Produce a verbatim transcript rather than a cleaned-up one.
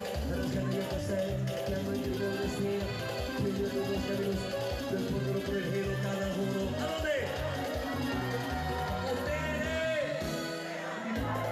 Terus kami selesai, jangan juga bersih. Video terus terus dan menurut hero karena huruf. Halo deh.